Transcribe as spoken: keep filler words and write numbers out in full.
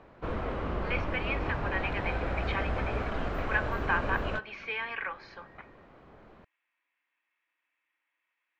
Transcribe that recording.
L'esperienza con la Lega degli Ufficiali Tedeschi fu raccontata in Odissea in rosso.